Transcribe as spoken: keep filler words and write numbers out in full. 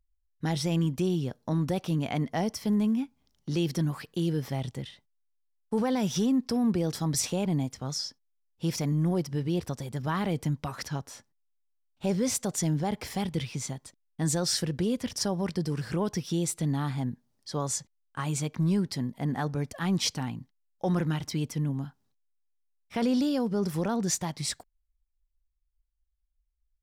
Maar zijn ideeën, ontdekkingen en uitvindingen leefden nog eeuwen verder. Hoewel hij geen toonbeeld van bescheidenheid was, heeft hij nooit beweerd dat hij de waarheid in pacht had. Hij wist dat zijn werk verder gezet en zelfs verbeterd zou worden door grote geesten na hem, zoals Isaac Newton en Albert Einstein, om er maar twee te noemen. Galileo wilde vooral de status quo